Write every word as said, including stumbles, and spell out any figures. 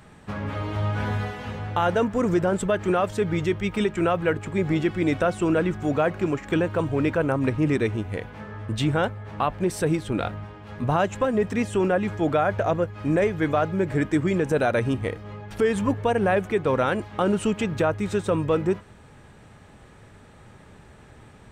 आदमपुर विधानसभा चुनाव से बीजेपी के लिए चुनाव लड़ चुकी बीजेपी नेता सोनाली फोगाट की मुश्किलें कम होने का नाम नहीं ले रही हैं। जी हां, आपने सही सुना। भाजपा नेत्री सोनाली फोगाट अब नए विवाद में घिरती हुई नजर आ रही हैं। फेसबुक पर लाइव के दौरान अनुसूचित जाति से संबंधित